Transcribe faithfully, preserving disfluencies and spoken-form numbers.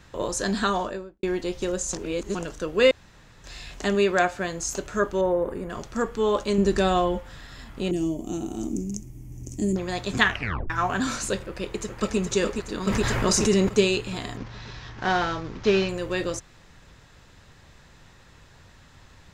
and how it would be ridiculous to be one of the wigs. And we reference the purple, you know, purple, indigo, you know, um, and then they were like, it's not now. And I was like, okay, it's a fucking joke. The only people who also didn't date him, um, dating the Wiggles.